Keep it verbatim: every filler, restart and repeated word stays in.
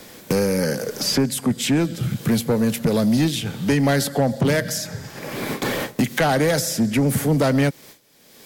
é, ser discutido, principalmente pela mídia, bem mais complexa e carece de um fundamento